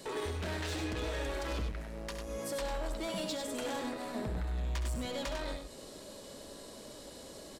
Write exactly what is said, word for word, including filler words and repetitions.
So I was thinking just the other night, it's made it running.